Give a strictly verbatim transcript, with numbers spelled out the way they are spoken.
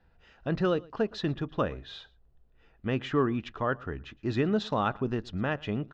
until it clicks into place. Make sure each cartridge is in the slot with its matching